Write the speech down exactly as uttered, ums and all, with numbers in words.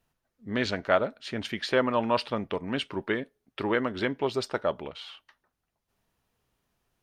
Més encara, si ens fixem en el nostre entorn més proper, trobem exemples destacables.